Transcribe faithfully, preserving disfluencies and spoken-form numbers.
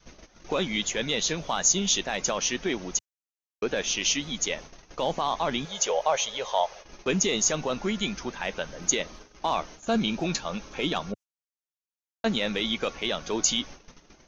关于全面深化新时代教师队伍的实施意见，高发二零一九二十一号文件相关规定出台本文件。二、三名工程培养目三年为一个培养周期，